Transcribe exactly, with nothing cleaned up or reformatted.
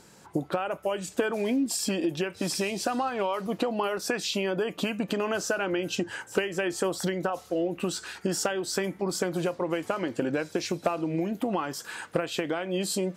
o cara pode ter um índice de eficiência maior do que o maior cestinha da equipe, que não necessariamente fez aí seus trinta pontos e saiu cem por cento de aproveitamento. Ele deve ter chutado muito mais para chegar nisso,